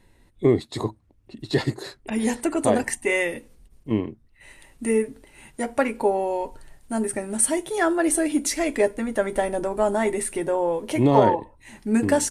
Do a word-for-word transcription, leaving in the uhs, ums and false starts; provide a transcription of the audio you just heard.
うん、ヒッチコック、ヒッチハイク。あ、やったことなはい。くて、うん。で、やっぱりこう、なんですかね、まあ、最近あんまりそういうヒッチハイクやってみたみたいな動画はないですけど、結構ない。うん。昔